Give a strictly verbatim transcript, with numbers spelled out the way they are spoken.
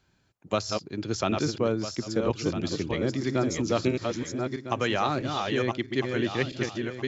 Was interessant ist, weil es gibt ja doch schon ein bisschen länger, diese ganzen Sachen. Aber ja, ich äh, gebe dir völlig recht, dass die